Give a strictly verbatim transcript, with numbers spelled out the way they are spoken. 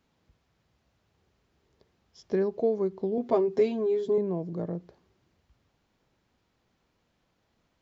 стрелковый клуб антей нижний новгород